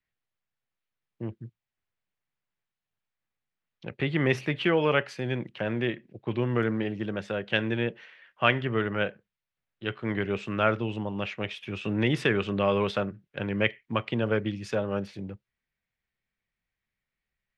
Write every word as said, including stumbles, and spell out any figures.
Hı hı. E, peki mesleki olarak senin kendi okuduğun bölümle ilgili mesela kendini hangi bölüme yakın görüyorsun? Nerede uzmanlaşmak istiyorsun? Neyi seviyorsun daha doğrusu sen? Hani mek makine ve bilgisayar mühendisliğinde.